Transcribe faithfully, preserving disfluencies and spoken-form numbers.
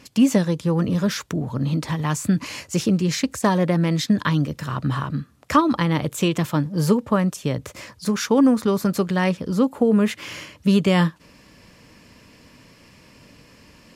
dieser Region ihre Spuren hinterlassen, sich in die Schicksale der Menschen eingegraben haben. Kaum einer erzählt davon so pointiert, so schonungslos und zugleich so komisch wie der